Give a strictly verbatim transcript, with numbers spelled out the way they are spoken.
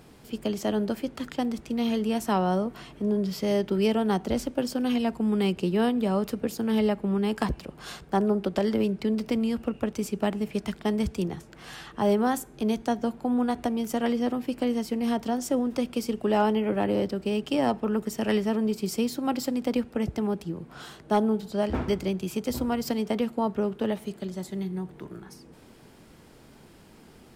Fiscalizaron dos fiestas clandestinas el día sábado, en donde se detuvieron a trece personas en la comuna de Quellón y a ocho personas en la comuna de Castro, dando un total de veintiún detenidos por participar de fiestas clandestinas. Además, en estas dos comunas también se realizaron fiscalizaciones a transeúntes que circulaban en horario de toque de queda, por lo que se realizaron dieciséis sumarios sanitarios por este motivo, dando un total de treinta y siete sumarios sanitarios como producto de las fiscalizaciones nocturnas.